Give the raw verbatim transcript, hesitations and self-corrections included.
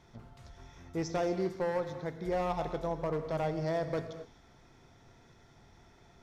Israeli फौज घटिया हरकतों पर उतर आई है। बच